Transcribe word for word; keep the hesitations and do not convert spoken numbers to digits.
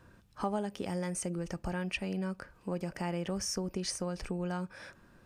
Ha valaki ellenszegült a parancsainak, vagy akár egy rossz szót is szólt róla,